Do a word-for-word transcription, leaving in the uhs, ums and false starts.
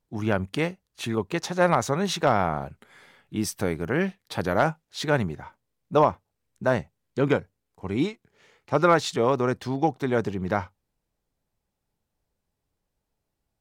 우리 함께 즐겁게 찾아 나서는 시간, 이스터 에그를 찾아라 시간입니다. 너와 나의 연결 고리. 다들 아시죠? 노래 두 곡 들려드립니다.